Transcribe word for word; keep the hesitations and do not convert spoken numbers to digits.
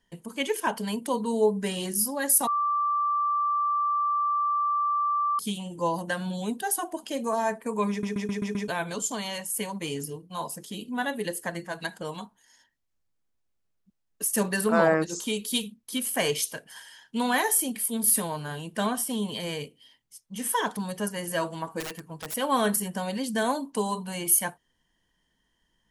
Porque, de fato, nem todo obeso é só que engorda muito, é só porque go- ah, que eu gosto de... Ah, meu sonho é ser obeso. Nossa, que maravilha ficar deitado na cama. Ser obeso É, mórbido, que, que, que festa. Não é assim que funciona. Então, assim, é, de fato, muitas vezes é alguma coisa que aconteceu antes, então eles dão todo esse